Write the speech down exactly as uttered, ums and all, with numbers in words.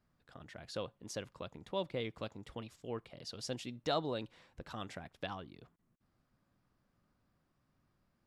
contract. So instead of collecting twelve K, you're collecting twenty-four K. So essentially doubling the contract value.